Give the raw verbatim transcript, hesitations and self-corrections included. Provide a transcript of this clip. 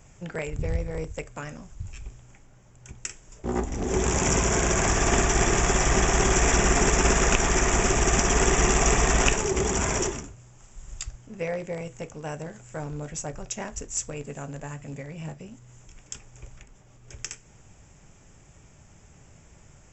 grade, very, very thick vinyl. Very, very thick leather from Motorcycle Chaps. It's suede on the back and very heavy.